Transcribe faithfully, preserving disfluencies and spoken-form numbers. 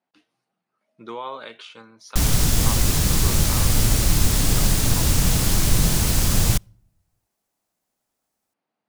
Dual action such as pumping fluid out.